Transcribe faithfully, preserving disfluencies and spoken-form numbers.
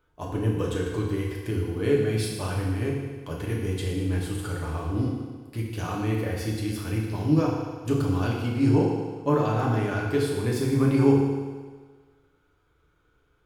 اپنے بجٹ کو دیکھتے ہوئے میں اس بارے میں قدرے بے چینی محسوس کر رہا ہوں کہ کیا میں ایک ایسی چیز خرید پاؤں گا جو کمال کی بھی ہو اور اعلی معیار کے سونے سے بھی بنی ہو۔